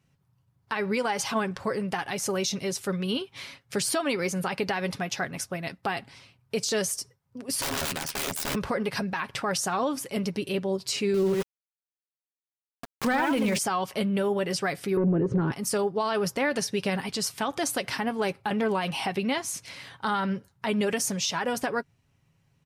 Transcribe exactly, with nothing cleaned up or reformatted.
I realized how important that isolation is for me for so many reasons. I could dive into my chart and explain it, but it's just so it's important to come back to ourselves and to be able to ground in yourself and know what is right for you and what is not. And so while I was there this weekend, I just felt this like kind of like underlying heaviness. Um, I noticed some shadows that were